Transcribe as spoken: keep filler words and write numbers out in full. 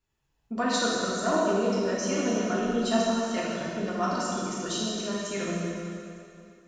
Большой потенциал имеет финансирование по линии частного сектора и новаторские источники финансирования.